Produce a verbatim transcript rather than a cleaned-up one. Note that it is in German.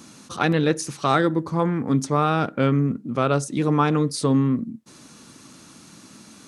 eine letzte Frage bekommen, und zwar ähm, war das Ihre Meinung zum